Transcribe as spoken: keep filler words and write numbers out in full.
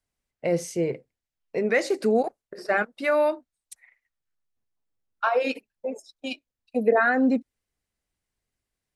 Eh sì. Invece tu, per esempio, hai questi più grandi.